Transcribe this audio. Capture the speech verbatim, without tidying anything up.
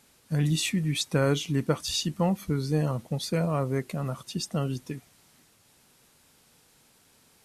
À l'issue du stage, les participants faisaient un concert avec un artiste invité.